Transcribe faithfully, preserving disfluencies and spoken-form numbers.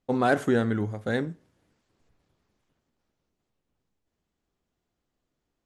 هم عرفوا يعملوها، فاهم.